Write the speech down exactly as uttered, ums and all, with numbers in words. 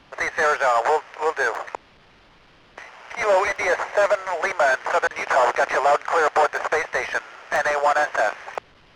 Northeast Arizona, we'll, we'll do. Kilo India seven Lima in southern Utah, we got you loud and clear aboard the space station, N A one S S.